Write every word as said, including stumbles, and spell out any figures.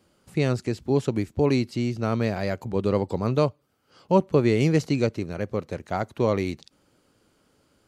Mafiánske spôsoby v polícii, známe aj ako Bodorovo komando? Odpovie investigatívna reportérka Aktualít